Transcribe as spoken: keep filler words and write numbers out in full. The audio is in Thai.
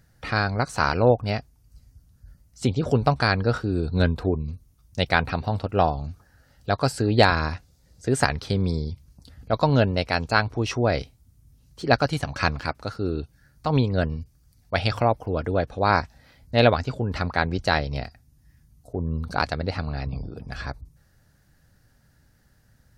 ทางรักษาโรคเนี้ยสิ่งที่คุณต้องการก็คือเงินทุนในการทำห้องทดลองแล้วก็ซื้อยาซื้อสารเคมีแล้วก็เงินในการจ้างผู้ช่วยที่แล้วก็ที่สำคัญครับก็คือต้องมีเงินไว้ให้ครอบครัวด้วยเพราะว่าในระหว่างที่คุณทำการวิจัยเนี่ยคุณก็อาจจะไม่ได้ทำงานอย่างอื่นนะครับ